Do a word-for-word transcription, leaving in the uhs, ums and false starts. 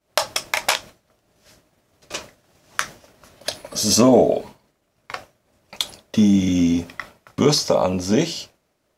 So, die Bürste an sich